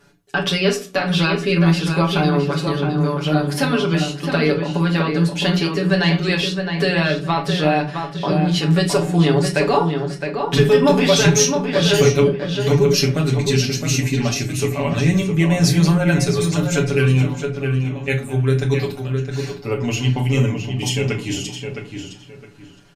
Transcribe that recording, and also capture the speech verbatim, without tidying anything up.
A czy jest tak, że firmy tak, się zgłaszają się właśnie, że mówią, że chcemy, żebyś tutaj opowiedział o tym sprzęcie i ty wynajdujesz tyle wad, że oni się wycofują z tego? Czy ty mówisz, że... To był przykład, gdzie rzeczywiście firma się wycofała. No ja nie, nie miałem związane ręce, no sprzęt przed relinią, jak w ogóle tego dotknąć. To tak może nie powinienem mówić o takich rzeczach.